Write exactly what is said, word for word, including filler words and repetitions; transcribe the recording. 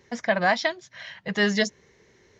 las Kardashians. Entonces yo